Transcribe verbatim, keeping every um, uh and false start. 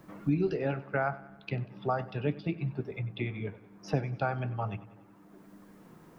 Wheeled aircraft can fly directly into the interior, saving time and money.